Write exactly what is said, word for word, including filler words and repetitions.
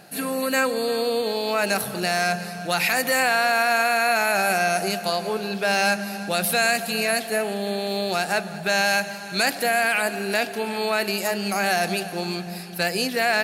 زيتونا ونخلا وحدائق غلبا وفاكهة وأبا متاعا لكم ولأنعامكم فإذا